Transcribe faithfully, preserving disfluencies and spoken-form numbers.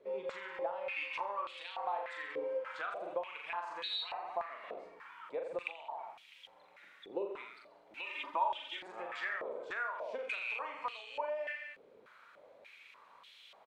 eighty-two ninety, Toros down by two. Justin Bowen to pass it in right in front of us. Gets the ball. Looking. Looking. Bowen gives it to Gerald. Gerald shoots a three for the win.